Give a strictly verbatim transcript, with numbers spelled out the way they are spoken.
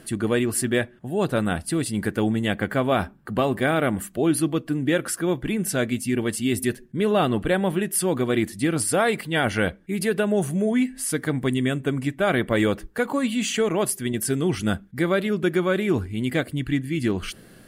Тю говорил себе: вот она, тетенька-то у меня какова, к болгарам в пользу баттенбергского принца агитировать ездит. Милану прямо в лицо говорит: дерзай, княже, иди домов муй, с аккомпанементом гитары поет. Какой еще родственнице нужно? Говорил да говорил и никак не предвидел, что...